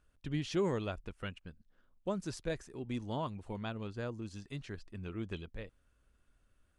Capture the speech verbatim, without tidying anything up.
"To be sure," laughed the Frenchman. "One suspects it will be long before Mademoiselle loses interest in the Rue de la Paix."